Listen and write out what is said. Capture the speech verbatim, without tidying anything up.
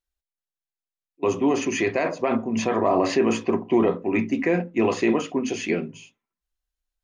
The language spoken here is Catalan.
Les dues societats van conservar la seva estructura política i les seves concessions.